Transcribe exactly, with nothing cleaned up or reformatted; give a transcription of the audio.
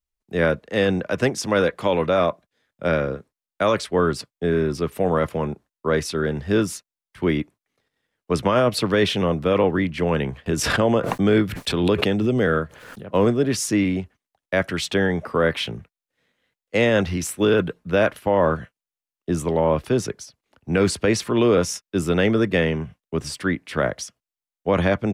Yeah, and I think somebody that called it out, uh, Alex Wurz is a former F one racer, and his tweet was, my observation on Vettel rejoining. His helmet moved to look into the mirror, yep. only to see after steering correction. And he slid that far is the law of physics. No space for Lewis is the name of the game with the street tracks. What happened